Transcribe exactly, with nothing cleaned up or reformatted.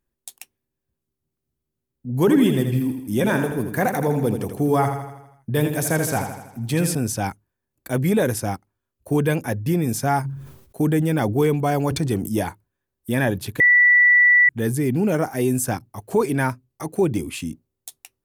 Gurbi na biyu yana nufin kar a bambanta kowa don ƙasarsa, jinsinsa, ƙabilarsa, ko don addininsa, ko don yana goyon bayan wata jam'iyya. Yana da cikakken da zai nuna ra'ayinsa a ko'ina a koda yaushe.